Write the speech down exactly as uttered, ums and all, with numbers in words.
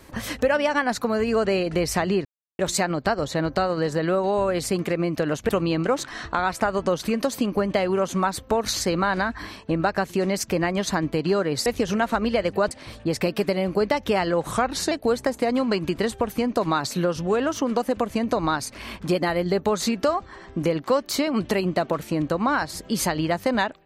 Pero había ganas, como digo, de, de salir. Pero se ha notado, se ha notado desde luego ese incremento en los miembros. Ha gastado doscientos cincuenta euros más por semana en vacaciones que en años anteriores. Precios, una familia de cuatro. Y es que hay que tener en cuenta que alojarse cuesta este año un veintitrés por ciento más, los vuelos un doce por ciento más, llenar el depósito del coche un treinta por ciento más y salir a cenar